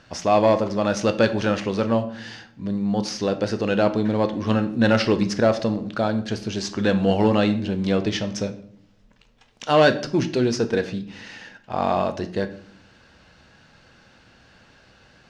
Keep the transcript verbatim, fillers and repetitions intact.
A sláva, takzvané slepé kuře našlo zrno, moc lépe se to nedá pojmenovat, už ho nenašlo víckrát v tom utkání, přestože s klidem mohlo najít, že měl ty šance. Ale to už to, že se trefí. A teď jak